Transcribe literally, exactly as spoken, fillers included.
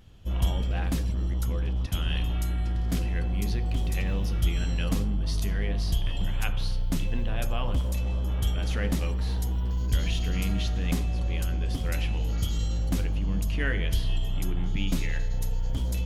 All back from recorded time. You'll hear music and tales of the unknown, mysterious, and perhaps even diabolical. That's right, folks. There are strange things beyond this threshold. But if you weren't curious, you wouldn't be here.